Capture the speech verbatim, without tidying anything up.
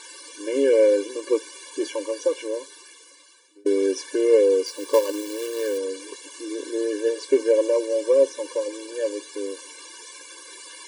Mais euh, je me pose des questions comme ça, tu vois. Est-ce que euh, c'est encore aligné euh, Est-ce que vers là où on va, c'est encore aligné avec... Euh,